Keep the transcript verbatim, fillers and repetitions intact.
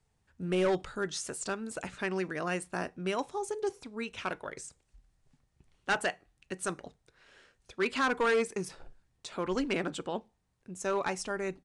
mail purge systems, I finally realized that mail falls into three categories. That's it. It's simple. Three categories is totally manageable. And so I started